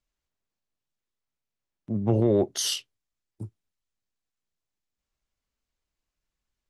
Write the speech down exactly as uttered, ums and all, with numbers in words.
Brot.